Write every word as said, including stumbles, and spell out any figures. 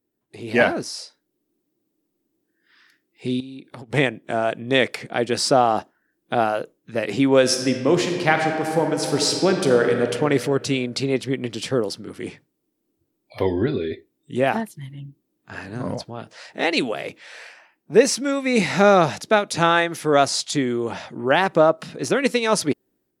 He yeah. has. He, oh man, uh, Nick, I just saw uh, that he was the motion capture performance for Splinter in the twenty fourteen Teenage Mutant Ninja Turtles movie. Oh, really? Yeah. Fascinating. I know, oh. It's wild. Anyway, this movie, uh, it's about time for us to wrap up. Is there anything else we